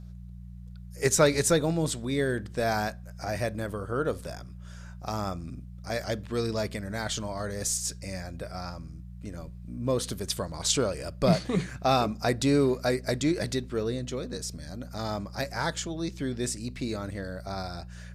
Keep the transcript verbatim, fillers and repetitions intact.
it's like it's like almost weird that I had never heard of them. Um, I, I really like international artists, and um, you know, most of it's from Australia. But um, I do, I, I do, I did really enjoy this, man. Um, I actually threw this E P on here uh,